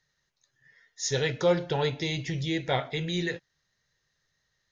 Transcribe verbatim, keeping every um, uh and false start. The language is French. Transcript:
Ces récoltes ont été étudiées par Emil